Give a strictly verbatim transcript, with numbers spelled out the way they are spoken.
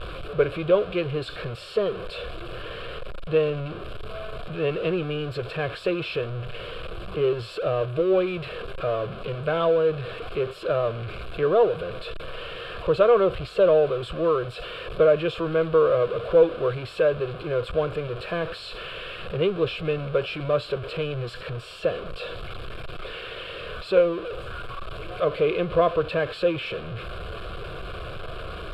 But if you don't get his consent, then then any means of taxation is uh, void, uh, invalid, it's um, irrelevant. Of course, I don't know if he said all those words, but I just remember a, a quote where he said that, you know, it's one thing to tax an Englishman, but you must obtain his consent. So, okay, improper taxation.